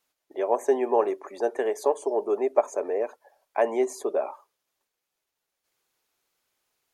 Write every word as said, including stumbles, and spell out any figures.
Les renseignements les plus intéressants seront donnés par sa mère, Agnès Sodar.